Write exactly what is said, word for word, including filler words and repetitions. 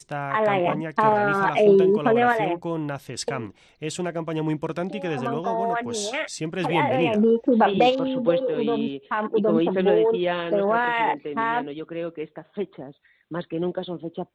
esta Alaya, campaña que uh, realiza la Junta en colaboración con NACESCAM. Es una campaña muy importante y que desde luego, bueno, pues siempre es bienvenida. Sí, por supuesto, y, y como Ife lo decía nuestro presidente Emiliano, yo creo que estas fechas, más que nunca, son fechas